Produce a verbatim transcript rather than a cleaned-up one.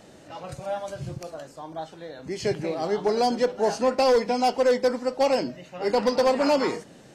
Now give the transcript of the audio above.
আমি বললাম যে প্রশ্নটা ওইটা না করে এটার উপরে করেন, এটা বলতে পারবেন আমি।